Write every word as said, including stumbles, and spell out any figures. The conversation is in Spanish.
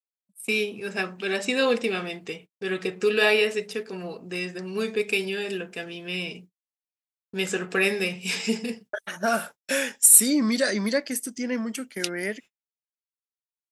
Sí, o sea, pero ha sido últimamente, pero que tú lo hayas hecho como desde muy pequeño es lo que a mí me me sorprende. Ajá. Sí, mira, y mira que esto tiene mucho que ver